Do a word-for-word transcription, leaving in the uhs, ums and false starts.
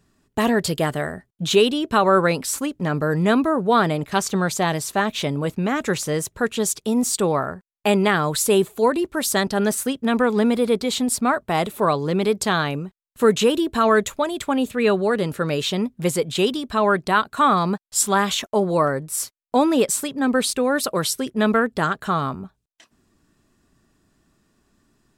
better together. J D Power ranks Sleep Number number one in customer satisfaction with mattresses purchased in-store. And now save forty percent on the Sleep Number Limited Edition Smart Bed for a limited time. For J D Power twenty twenty-three award information, visit j d power dot com slash awards. Only at Sleep Number stores or sleep number dot com.